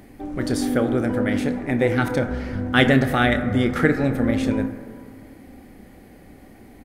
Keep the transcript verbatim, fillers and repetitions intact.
which is filled with information, and they have to identify the critical information that